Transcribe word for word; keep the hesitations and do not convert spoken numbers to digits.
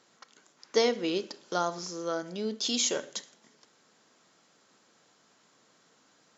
David loves the new T-shirt.